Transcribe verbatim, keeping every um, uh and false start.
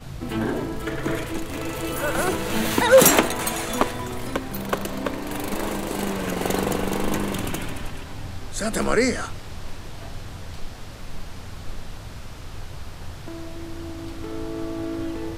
Santa Maria!